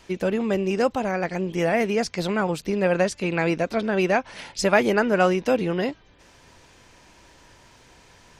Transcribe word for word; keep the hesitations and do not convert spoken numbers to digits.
auditorium vendido para la cantidad de días que son, Agustín. De verdad es que Navidad tras Navidad se va llenando el auditorium, ¿eh?